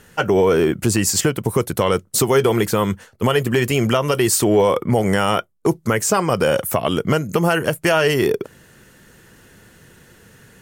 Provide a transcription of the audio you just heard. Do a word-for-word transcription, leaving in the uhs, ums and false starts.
då, precis i slutet på sjuttiotalet, så var ju de liksom, de hade inte blivit inblandade i så många uppmärksammade fall. Men de här F B I